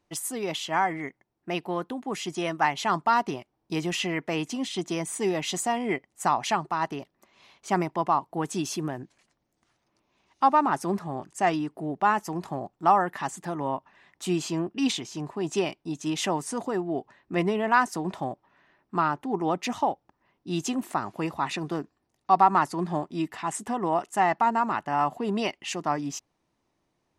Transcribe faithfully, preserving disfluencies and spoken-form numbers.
四月十二日，美国东部时间晚上八点，也就是北京时间四月十三日早上八点。下面播报国际新闻。奥巴马总统在与古巴总统劳尔·卡斯特罗举行历史性会见以及首次会晤委内瑞拉总统马杜罗之后，已经返回华盛顿。奥巴马总统与卡斯特罗在巴拿马的会面受到一些